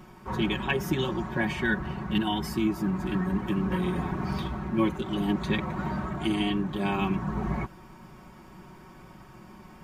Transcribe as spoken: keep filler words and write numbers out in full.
So you get high sea level pressure in all seasons in the, in the uh, North Atlantic, and um,